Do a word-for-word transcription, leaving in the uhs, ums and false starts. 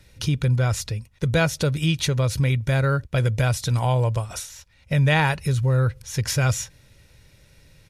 Keep investing. The best of each of us made better by the best in all of us. And that is where success